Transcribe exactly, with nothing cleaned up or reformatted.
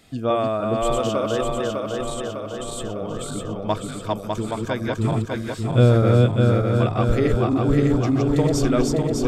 Il va sur le groupe Marc Marc Marc Marc. Après, au niveau du montant, c'est là où